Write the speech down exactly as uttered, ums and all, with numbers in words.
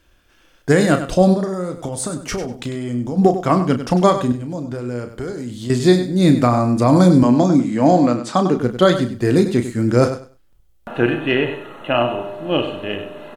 대야 톰버 고선 초기 공부 강근 총각이 뭔데래 배 예제 니단 장래 마망 용은 참그 자기 델레게 흉가 들이대 캬도 무엇이데